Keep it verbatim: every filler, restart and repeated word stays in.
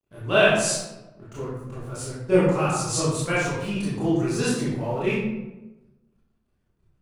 Unless, retorted the professor, their class has some special heat and cold resisting quality.